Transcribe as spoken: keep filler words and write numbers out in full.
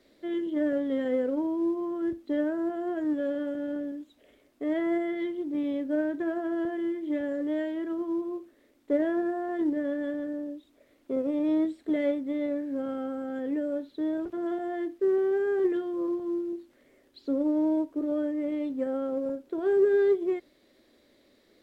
su krovė geltona žemė.